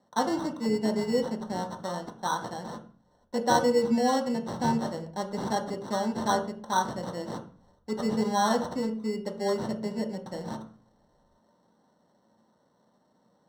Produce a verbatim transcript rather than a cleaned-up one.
Others agree that it is a transference process, but that it is more of an extension of the subject's own psychic processes, which is enlarged to include the voice of the hypnotist.